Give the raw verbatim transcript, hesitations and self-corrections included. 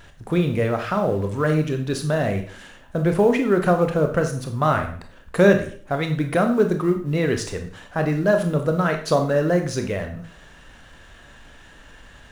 The Queen gave a howl of rage and dismay, and before she recovered her presence of mind, Curdie, having begun with the group nearest him, had eleven of the knights on their legs again.